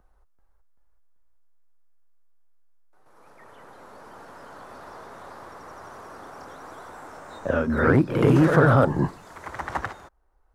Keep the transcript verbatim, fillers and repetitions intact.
A great day for hunting.